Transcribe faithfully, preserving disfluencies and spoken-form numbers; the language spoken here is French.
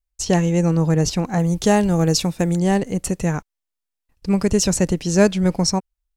s'y arriver dans nos relations amicales, nos relations familiales, et cetera. De mon côté, sur cet épisode, je me concentre